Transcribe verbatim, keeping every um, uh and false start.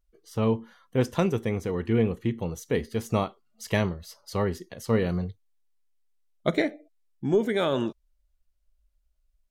So there's tons of things that we're doing with people in the space, just not scammers. Sorry, sorry, Emin. Okay, moving on.